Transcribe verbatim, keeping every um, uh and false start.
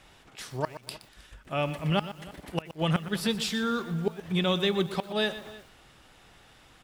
trike. Um, I'm not like one hundred percent sure what, you know, they would call it.